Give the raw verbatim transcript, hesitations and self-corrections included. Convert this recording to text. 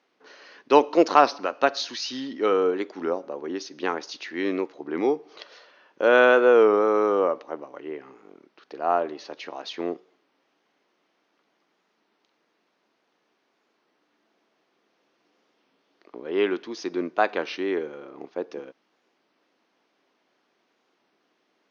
Donc contraste, bah, pas de souci, euh, les couleurs, bah, vous voyez, c'est bien restitué, nos problemos. Euh, euh, après, bah, vous voyez, hein, tout est là, les saturations. Vous voyez, le tout, c'est de ne pas cacher, euh, en fait, euh,